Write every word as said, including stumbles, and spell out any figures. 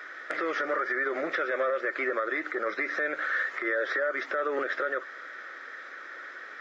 Todos hemos recibido muchas llamadas de aquí de Madrid que nos dicen que se ha avistado un extraño